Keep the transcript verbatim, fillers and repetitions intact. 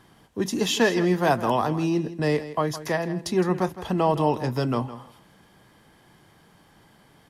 Wyt ti eisiau i mi feddwl am un neu oes gen ti rhywbeth penodol iddyn nhw?